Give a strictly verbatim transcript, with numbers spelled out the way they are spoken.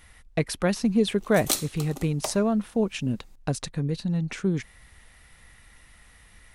expressing his regret if he had been so unfortunate as to commit an intrusion.